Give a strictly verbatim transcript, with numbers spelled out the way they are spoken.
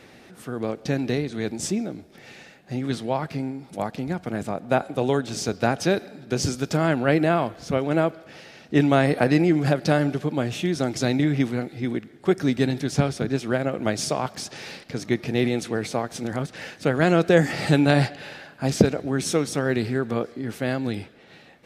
For about ten days, we hadn't seen him. And he was walking, walking up, and I thought, that the Lord just said, that's it. This is the time, right now. So I went up in my, I didn't even have time to put my shoes on because I knew he would, he would quickly get into his house. So I just ran out in my socks because good Canadians wear socks in their house. So I ran out there, and I, I said, we're so sorry to hear about your family.